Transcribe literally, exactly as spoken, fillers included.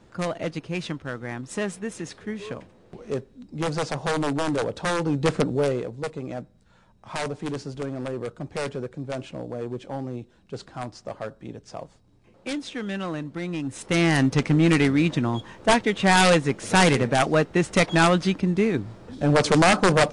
education program, says this is crucial. It gives us a whole new window, a totally different way of looking at how the fetus is doing in labor compared to the conventional way, which only just counts the heartbeat itself. Instrumental in bringing STAND to Community Regional, Doctor Chow is excited about what this technology can do. And what's remarkable about